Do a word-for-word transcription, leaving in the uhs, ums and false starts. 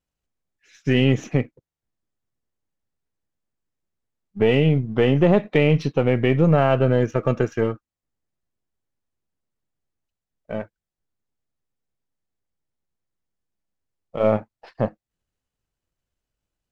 Sim, sim. Bem, bem de repente também, bem do nada, né? Isso aconteceu. É, é.